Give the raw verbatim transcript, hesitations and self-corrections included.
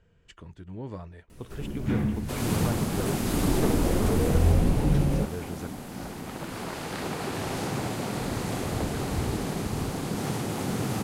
kontynuowany. Podkreślił, że w podtrzymywaniu zależy za...